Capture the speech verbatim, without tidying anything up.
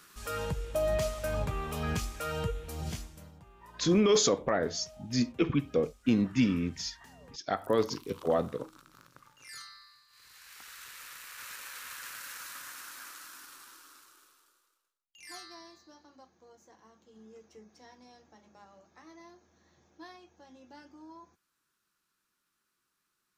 To no surprise, the equator indeed is across the Ecuador. Hi guys! Welcome back po sa aking YouTube channel, Panibagong Araw. May panibago